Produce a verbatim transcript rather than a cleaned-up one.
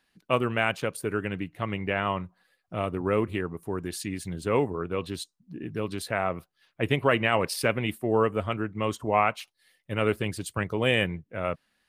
other matchups that are going to be coming down uh, the road here before this season is over. They'll just they'll just have, I think right now it's seventy-four of the one hundred most watched, and other things that sprinkle in. Uh,